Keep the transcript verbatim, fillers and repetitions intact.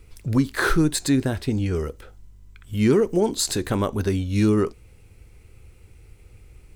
We could do that in Europe. Europe wants to come up with a Europe